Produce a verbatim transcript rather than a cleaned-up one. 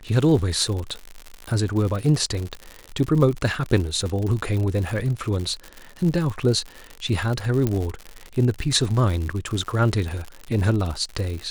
She had always sought, as it were by instinct, to promote the happiness of all who came within her influence, and doubtless she had her reward in the peace of mind which was granted her in her last days.